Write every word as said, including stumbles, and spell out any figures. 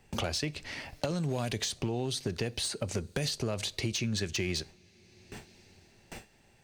Classic, Ellen White explores the depths of the best-loved teachings of Jesus.